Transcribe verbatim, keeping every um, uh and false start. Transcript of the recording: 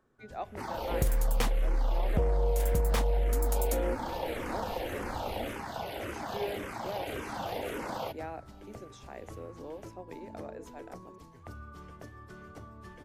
spielt auch mit dabei. Ja, die sind scheiße, so, sorry, aber ist halt einfach